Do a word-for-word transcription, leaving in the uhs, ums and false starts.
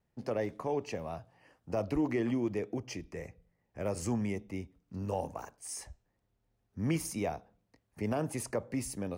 mentora i coacheva da druge ljude učite razumjeti novac. Misija financijska pismenost